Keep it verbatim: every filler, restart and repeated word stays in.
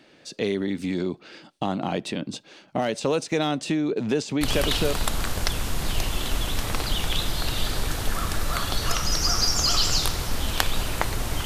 a review on iTunes. All right, so let's get on to this week's episode.